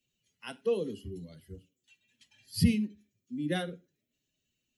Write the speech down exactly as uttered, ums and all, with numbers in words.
a todos los uruguayos sin mirar